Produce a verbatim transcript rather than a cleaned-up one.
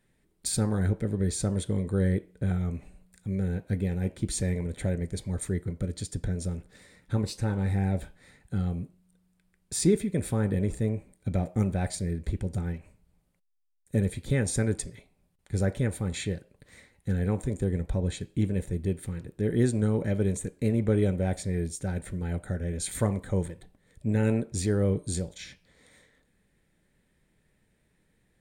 summer. I hope everybody's summer's going great. Um, I'm gonna, again, I keep saying I'm going to try to make this more frequent, but it just depends on how much time I have. Um, see if you can find anything about unvaccinated people dying. And if you can, send it to me, because I can't find shit. And I don't think they're going to publish it, even if they did find it. There is no evidence that anybody unvaccinated has died from myocarditis from COVID. None, zero, zilch.